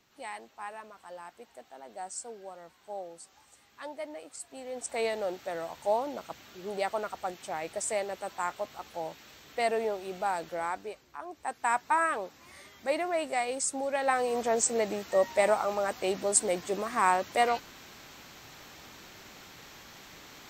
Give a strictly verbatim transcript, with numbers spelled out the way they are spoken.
yan para makalapit ka talaga sa waterfalls. Ang ganda experience kaya nun, pero ako, naka, hindi ako nakapag-try kasi natatakot ako. Pero yung iba, grabe, ang tatapang. By the way guys, mura lang yung entrance nila dito, pero ang mga tables medyo mahal. Pero